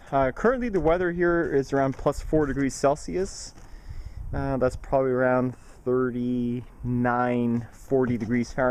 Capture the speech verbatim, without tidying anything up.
Uh, currently the weather here is around plus four degrees Celsius. Uh, that's probably around thirty-nine, forty degrees Fahrenheit.